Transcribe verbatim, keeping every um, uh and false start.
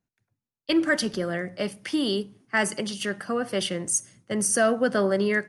In particular, if "P" has integer coefficients, then so will the linear